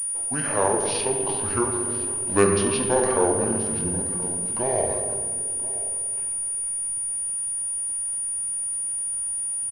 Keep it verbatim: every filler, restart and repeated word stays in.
We have some clear lenses about how we view God.